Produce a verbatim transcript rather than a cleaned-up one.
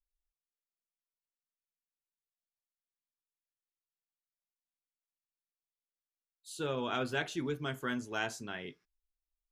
So I was actually with my friends last night,